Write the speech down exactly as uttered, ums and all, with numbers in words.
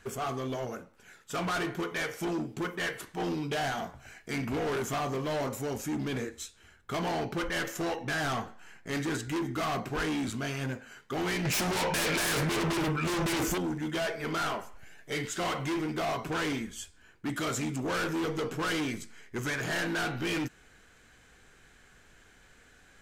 Glorify the Lord. Somebody put that food, put that spoon down and glorify the Lord for a few minutes. Come on, put that fork down and just give God praise, man. Go in and chew up that last little bit of, little bit of food you got in your mouth and start giving God praise, because he's worthy of the praise. If it had not been